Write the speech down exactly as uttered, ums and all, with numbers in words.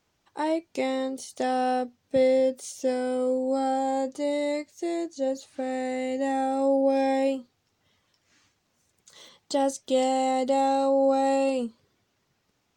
I can't stop it, so addicted, just fade away. Just get away.